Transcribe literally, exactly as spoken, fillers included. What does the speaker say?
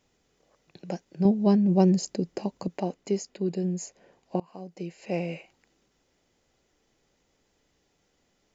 but no one wants to talk about these students or how they fare